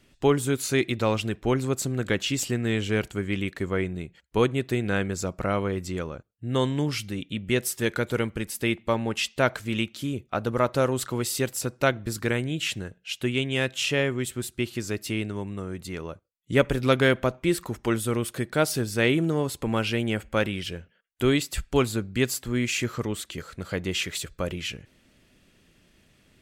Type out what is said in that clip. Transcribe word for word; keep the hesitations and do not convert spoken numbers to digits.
Пользуются и должны пользоваться многочисленные жертвы Великой войны, поднятые нами за правое дело. Но нужды и бедствия, которым предстоит помочь, так велики, а доброта русского сердца так безгранична, что я не отчаиваюсь в успехе затеянного мною дела. Я предлагаю подписку в пользу русской кассы взаимного вспоможения в Париже, то есть в пользу бедствующих русских, находящихся в Париже.